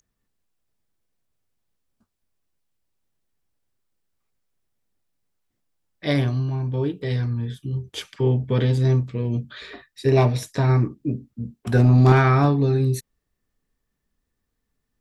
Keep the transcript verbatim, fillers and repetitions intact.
É uma boa ideia mesmo. Tipo, por exemplo, sei lá, você está dando uma aula em